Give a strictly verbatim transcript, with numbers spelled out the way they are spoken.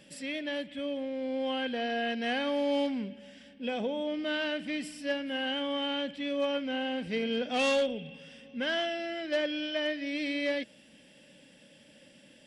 سِنَةٌ وَلَا نَوْمٌ لَهُ مَا فِي السَّمَاوَاتِ وَمَا فِي الْأَرْضِ مَنْ ذَا الَّذِي